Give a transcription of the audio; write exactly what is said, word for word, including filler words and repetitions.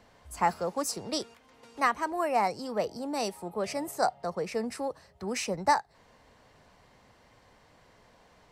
才合乎情理。哪怕墨染一尾衣袂拂过身侧，都会生出毒神的